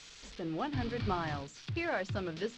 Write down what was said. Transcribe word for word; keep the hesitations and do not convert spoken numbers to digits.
Than one hundred miles. Here are some of this